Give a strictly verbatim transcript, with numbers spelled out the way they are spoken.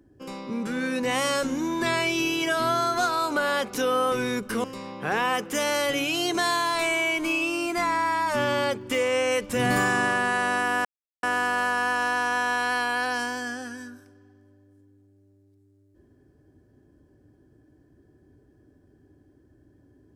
無難な色をまとう子、当たり前になってた。